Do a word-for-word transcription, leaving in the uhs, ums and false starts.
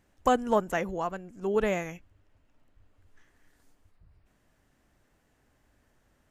เปิ้ลหล่นใส่หัวมันรู้ได้ไง